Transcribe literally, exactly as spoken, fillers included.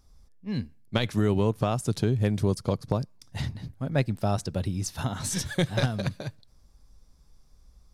Mm. Make real world faster too, heading towards Cox Plate. Won't make him faster, but he is fast. Um,